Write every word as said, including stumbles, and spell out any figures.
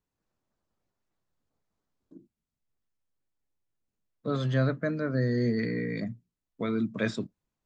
Pues ya depende de, pues, del presupuesto